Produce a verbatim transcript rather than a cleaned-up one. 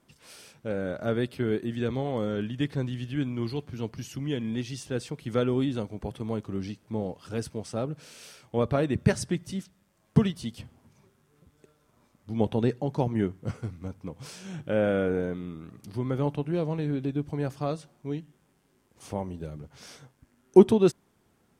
Euh, avec euh, évidemment euh, l'idée que l'individu est de nos jours de plus en plus soumis à une législation qui valorise un comportement écologiquement responsable. On va parler des perspectives politiques. Vous m'entendez encore mieux maintenant. Euh, vous m'avez entendu avant les, les deux premières phrases ? Oui ? Formidable. Autour de